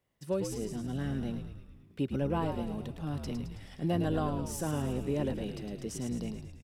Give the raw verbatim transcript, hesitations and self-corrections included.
Voices on the landing, people arriving or departing, and then the long sigh of the elevator descending.